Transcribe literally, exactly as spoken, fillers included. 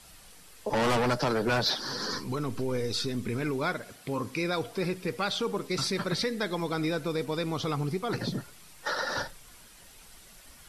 Hola, buenas tardes, Blas. Bueno, pues en primer lugar, ¿por qué da usted este paso? ¿Por qué se presenta como candidato de Podemos a las municipales?